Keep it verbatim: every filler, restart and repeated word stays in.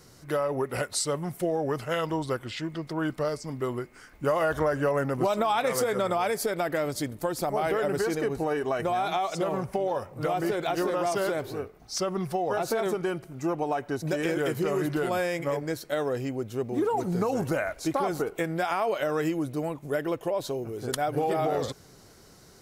Guy with that seven four with handles that can shoot the three, passing ability. Y'all act like y'all ain't never. Well, seen no, I didn't say no, no. I didn't say like I haven't seen. The first time well, I ever seen it was played like no, I, I, seven four. No, no, I said I said Ralph Sampson. Seven four. Ralph Sampson didn't dribble like this kid. If, if he no, was he playing nope. in this era, he would dribble. You don't with know thing. that. Stop because it. in our era, he was doing regular crossovers, and that was.